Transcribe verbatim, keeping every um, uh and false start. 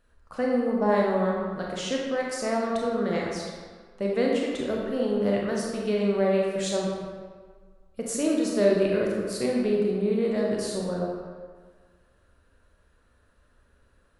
Clinging by an arm, like a shipwrecked sailor to a mast, they ventured to opine that it must be getting ready for something. It seemed as though the earth would soon be denuded of its soil.